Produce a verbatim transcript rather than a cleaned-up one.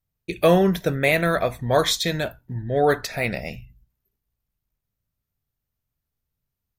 He owned the manor of Marston Moreteyne.